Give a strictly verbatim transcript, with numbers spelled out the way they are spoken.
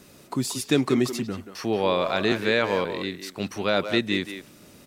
écosystème comestible. Pour euh, aller vers euh, ce qu'on pourrait appeler des